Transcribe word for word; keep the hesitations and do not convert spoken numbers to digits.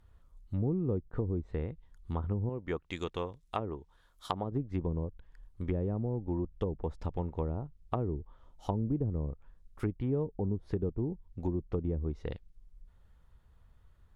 মূল লক্ষ্য হৈছে মানুহৰ ব্যক্তিগত আৰু সামাজিক জীৱনত ব্যায়ামৰ গুৰুত্ব উপস্থাপন কৰা আৰু সংবিধানৰ তৃতীয় অনুচ্ছেদতো গুৰুত্ব দিয়া হৈছে।